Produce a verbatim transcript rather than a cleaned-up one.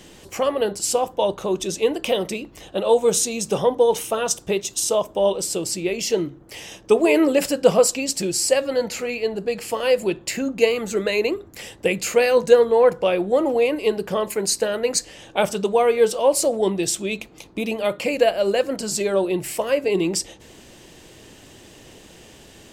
prominent softball coaches in the county and oversees the Humboldt Fast Pitch Softball Association. The win lifted the Huskies to seven and three in the Big Five with two games remaining. They trailed Del Norte by one win in the conference standings after the Warriors also won this week, beating Arcata eleven to zero in five innings.